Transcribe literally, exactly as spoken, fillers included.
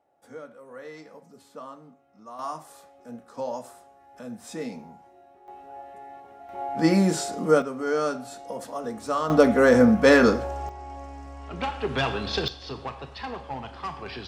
Heard a ray of the sun laugh and cough and sing. These were the words of Alexander Graham Bell. Doctor Bell insists that what the telephone accomplishes